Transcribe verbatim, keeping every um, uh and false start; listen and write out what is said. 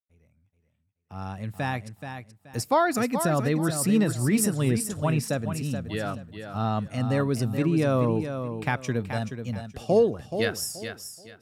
Uh, in fact, uh, in fact, as far as, as I could tell, they were seen as recently as twenty seventeen. Yeah, yeah. Um, and there was a video, video captured of them captured in, in Poland. Poland. Yes, yes, yes.